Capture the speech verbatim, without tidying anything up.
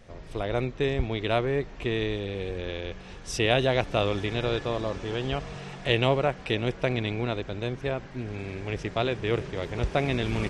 Flagrante, muy grave, que se haya gastado el dinero de todos los ortiveños en obras que no están en ninguna dependencia municipales de Órgiva, que no están en el municipio.